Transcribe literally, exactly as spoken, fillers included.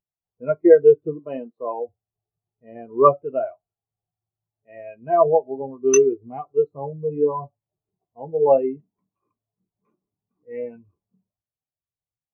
Then I carried this to the bandsaw and roughed it out. And now what we're going to do is mount this on the uh, on the lathe, and